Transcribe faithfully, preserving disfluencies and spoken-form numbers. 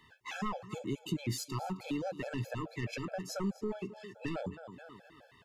How? Can you stop Hila that I found catch up at some point? No.